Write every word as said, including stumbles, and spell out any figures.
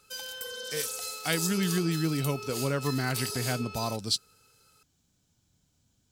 it, I really, really, really hope that whatever magic they had in the bottle this